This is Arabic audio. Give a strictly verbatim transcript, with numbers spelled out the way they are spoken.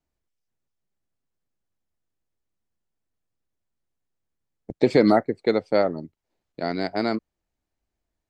اتفق معاك في كده فعلا. يعني انا